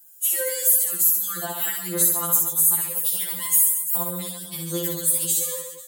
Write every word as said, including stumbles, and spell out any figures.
Curious to explore the highly responsible side of cannabis, farming, and legalization?